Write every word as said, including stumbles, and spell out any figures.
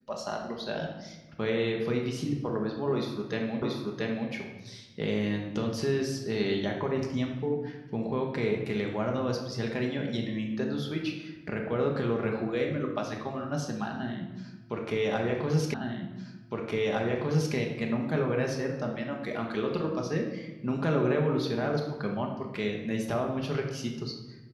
pasarlo, o sea, fue, fue difícil, por lo mismo lo disfruté, mu lo disfruté mucho. Eh, entonces, eh, ya con el tiempo, fue un juego que, que le guardo especial cariño y en el Nintendo Switch recuerdo que lo rejugué y me lo pasé como en una semana, ¿eh? Porque había cosas que, ¿eh? Porque había cosas que, que nunca logré hacer también, aunque, aunque el otro lo pasé, nunca logré evolucionar a los Pokémon porque necesitaba muchos requisitos.